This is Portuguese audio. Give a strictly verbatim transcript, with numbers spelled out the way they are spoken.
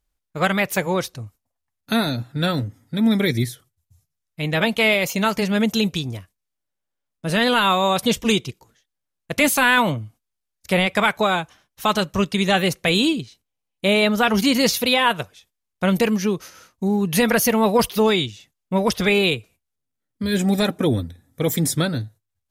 Agora metes a gosto. Ah, não. Nem me lembrei disso. Ainda bem que é sinal que tens uma mente limpinha. Mas olhem lá, ó, senhores políticos. Atenção! Se querem acabar com a falta de produtividade deste país, é mudar os dias destes feriados. Para não termos o, o dezembro a ser um agosto dois. Um agosto B. Mas mudar para onde? Para o fim de semana?